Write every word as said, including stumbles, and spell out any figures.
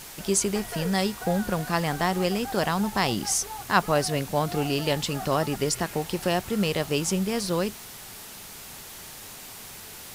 que se defina e cumpra um calendário eleitoral no país. Após o encontro, Lilian Tintori destacou que foi a primeira vez em dezoito